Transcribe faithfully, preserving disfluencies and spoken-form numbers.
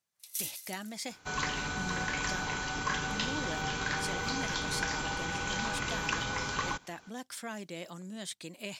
tehkäämme se. Mutta mulle siellä Amerikassa on myös päällä, että Black Friday on myöskin ehkä